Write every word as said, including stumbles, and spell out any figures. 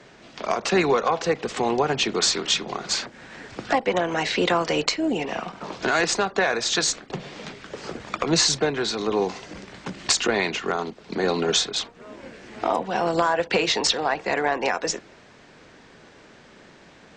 I'll tell you what, I'll take the phone. Why don't you go see what she wants? I've been on my feet all day, too, you know. No, it's not that. It's just... Uh, Missus Bender's a little strange around male nurses. Oh, well, a lot of patients are like that around the opposite